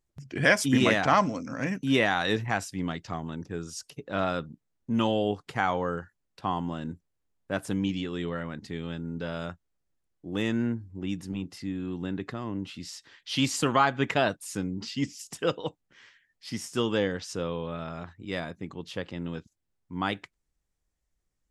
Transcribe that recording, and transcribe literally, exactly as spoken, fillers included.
It has to be yeah. Mike Tomlin, right? Yeah, it has to be Mike Tomlin because uh, Noel, Cowher, Tomlin. That's immediately where I went to, and uh, Lynn leads me to Linda Cohn. She's she's survived the cuts, and she's still she's still there. So uh, yeah, I think we'll check in with Mike